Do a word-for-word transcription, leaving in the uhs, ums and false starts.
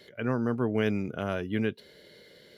I don't remember when uh, Unit